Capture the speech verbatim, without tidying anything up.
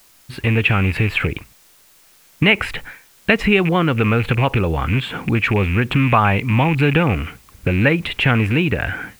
in the Chinese history. Next, let's hear one of the most popular ones, which was written by Mao Zedong, the late Chinese leader,